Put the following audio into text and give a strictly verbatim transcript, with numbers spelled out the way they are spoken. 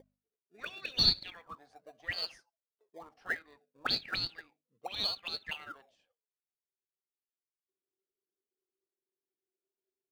We only like irreproducible jazz. We're traded Ray Conley, Boyan Bogdanovic.